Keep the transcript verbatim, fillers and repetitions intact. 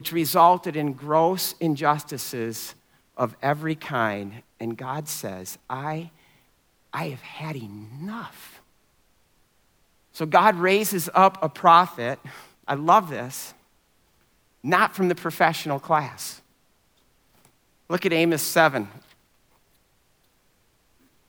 which resulted in gross injustices of every kind. And God says, I, I have had enough. So God raises up a prophet, I love this, not from the professional class. Look at Amos seven.